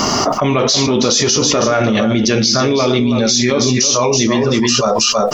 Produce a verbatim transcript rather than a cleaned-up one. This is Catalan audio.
amb l'explotació subterrània mitjançant l'eliminació d'un sol nivell de fosfat.